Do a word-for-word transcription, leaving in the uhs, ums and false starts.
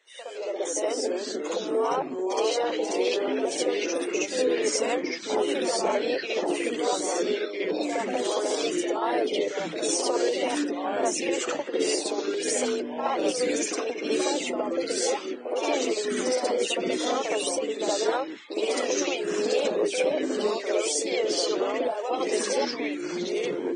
La personne, pour moi, déjà rédigée dans la seule chose que je peux seul, en fut d'en parler, en fut d'en parler, y faire confiance, et cetera. Et que, histoire de faire, parce que je trouve que c'est pas égoïste. Des fois, tu peux un peu te dire, ok, je vais vous faire sur quelqu'un, quand je sais que tu vas bien, mais il faut toujours écouter, ok, donc aussi, sur l'avoir de dire,